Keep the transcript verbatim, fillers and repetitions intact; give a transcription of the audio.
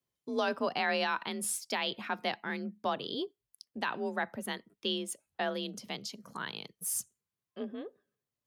local area and state have their own body that will represent these early intervention clients. Mm-hmm.